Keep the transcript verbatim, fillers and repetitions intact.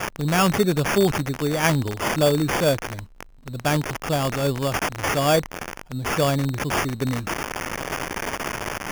We mounted at a forty degree angle, slowly circling, with a bank of clouds over us to the side and the shining little sea beneath.